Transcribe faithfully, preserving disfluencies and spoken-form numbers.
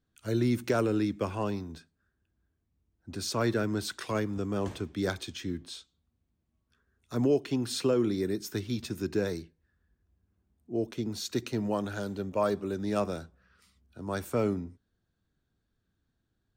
I leave Galilee behind and decide I must climb the Mount of Beatitudes. I'm walking slowly and it's the heat of the day. Walking, stick in one hand and Bible in the other, and my phone.